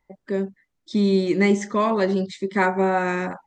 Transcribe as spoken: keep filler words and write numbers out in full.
que na escola a gente ficava.